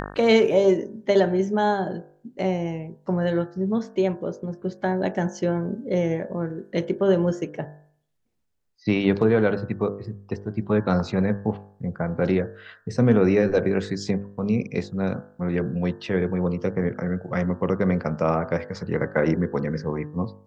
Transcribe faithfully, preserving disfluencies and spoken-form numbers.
que eh, de la misma, eh, como de los mismos tiempos, nos gusta la canción eh, o el, el tipo de música. Sí, yo podría hablar de, ese tipo, ese- de este tipo de canciones, uf, me encantaría. Esa melodía de The Bittersweet Symphony es una melodía muy chévere, muy bonita, que a mí, me a mí me acuerdo que me encantaba cada vez que salía a la calle y me ponía mis audífonos.